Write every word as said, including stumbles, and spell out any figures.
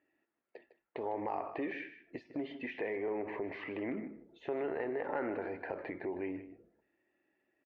Traumatisch ist nicht die Steigerung von schlimm, sondern eine andere Kategorie.